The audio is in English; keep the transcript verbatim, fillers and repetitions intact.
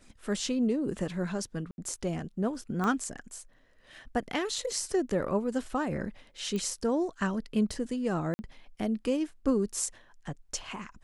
for she knew that her husband would stand no nonsense. But as she stood there over the fire, she stole out into the yard and gave Boots a tap